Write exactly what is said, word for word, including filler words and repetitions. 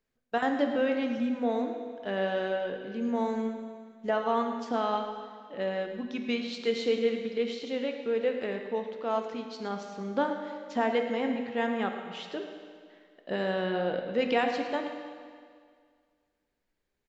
Ben de böyle limon, e, limon, lavanta, e, bu gibi işte şeyleri birleştirerek böyle e, koltuk altı için aslında terletmeyen bir krem yapmıştım. E, ve gerçekten